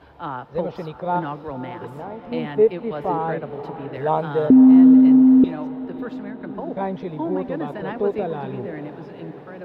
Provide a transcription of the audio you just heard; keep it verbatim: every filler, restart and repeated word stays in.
uh, Pope's inaugural Mass, and it was incredible to be there. Um, and, and, you know, the first American Pope, oh my goodness, and I was able to be there, and it was incredible.